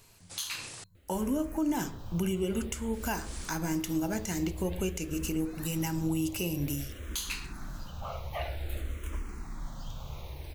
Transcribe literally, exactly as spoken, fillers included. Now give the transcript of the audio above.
Olwokuna buli lwe lutuuka abantu nga batandika okwetegekera okugenda mu wiikendi.